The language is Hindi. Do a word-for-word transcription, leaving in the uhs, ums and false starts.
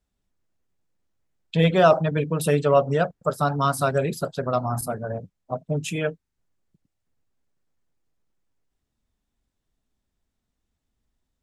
ठीक है, आपने बिल्कुल सही जवाब दिया। प्रशांत महासागर ही सबसे बड़ा महासागर है। आप पूछिए।